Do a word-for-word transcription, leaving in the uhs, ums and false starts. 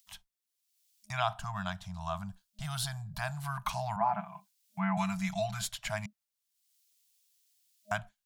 In October nineteen eleven, he was in Denver, Colorado, where one of the oldest Chinese had